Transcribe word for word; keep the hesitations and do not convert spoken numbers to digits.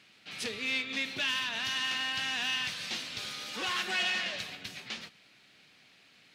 Take me back.